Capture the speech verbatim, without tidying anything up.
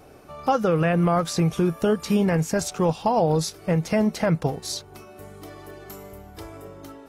Other landmarks include thirteen ancestral halls and ten temples.